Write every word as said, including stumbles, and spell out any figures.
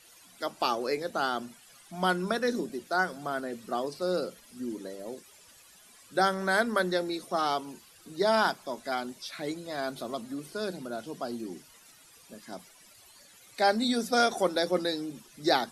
กระเป๋าเองก็ตามมันไม่ได้ถูกติดตั้งมาในเบราว์เซอร์อยู่แล้วดังนั้นมันยังมีความยากต่อการใช้งานสำหรับยูเซอร์ธรรมดาทั่วไปอยู่นะครับการที่ยูเซอร์คนใดคนหนึ่งอยาก